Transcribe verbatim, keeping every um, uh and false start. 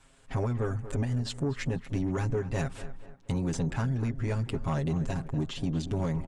However, the man is fortunately rather deaf, and he was entirely preoccupied in that which he was doing.